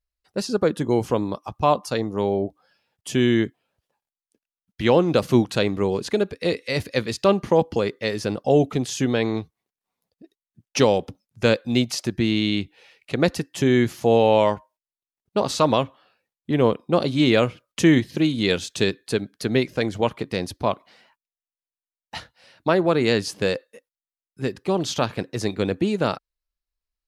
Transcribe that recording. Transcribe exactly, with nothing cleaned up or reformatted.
This is about to go from a part-time role to beyond a full-time role. It's going to be, if if it's done properly, it is an all-consuming job that needs to be committed to for not a summer, you know, not a year, two, three years to to to make things work at Dens Park. My worry is that that Gordon Strachan isn't going to be that.